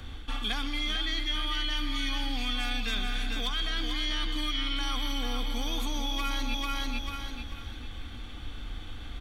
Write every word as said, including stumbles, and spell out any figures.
لم يلد ولم يولد ولم يكن له كفوا